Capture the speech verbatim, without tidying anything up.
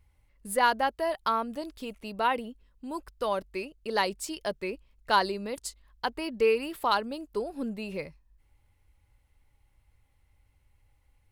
ਜ਼ਿਆਦਾਤਰ ਆਮਦਨ ਖੇਤੀਬਾੜੀ, ਮੁੱਖ ਤੌਰ 'ਤੇ ਇਲਾਇਚੀ ਅਤੇ ਕਾਲੀ ਮਿਰਚ, ਅਤੇ ਡੇਅਰੀ ਫਾਰਮਿੰਗ ਤੋਂ ਹੁੰਦੀ ਹੈ।